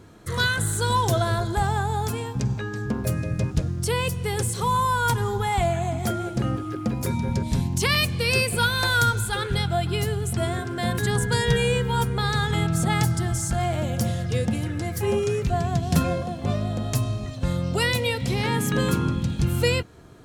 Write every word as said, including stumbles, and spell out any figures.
My soul, I love you. Take this heart away. Take these arms, I never use them, and just believe what my lips have to say. You give me fever when you kiss me. Fever.